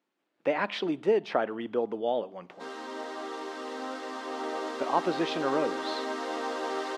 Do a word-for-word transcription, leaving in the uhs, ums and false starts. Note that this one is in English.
They actually did try to rebuild the wall at one point. But opposition arose.